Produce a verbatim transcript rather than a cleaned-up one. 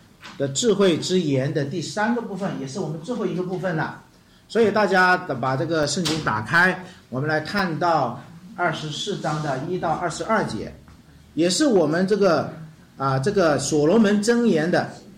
的智慧之言的第三个部分，也是我们最后一个部分了。所以大家把这个圣经打开，我们来看到二十四章的一到二十二节，也是我们这个啊这个所罗门箴言的